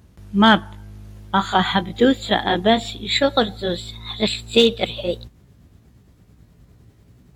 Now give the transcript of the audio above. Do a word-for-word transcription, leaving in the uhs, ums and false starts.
Мап, аха ҳабдуцәа абас ишыҟарҵоз ҳрыхьӡеит,- рҳәеит.